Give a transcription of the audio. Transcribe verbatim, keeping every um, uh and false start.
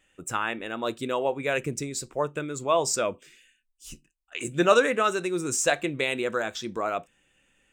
the time. And I'm like, you know what? We got to continue to support them as well. So he, the Another Day Dawns, I think, was the second band he ever actually brought up.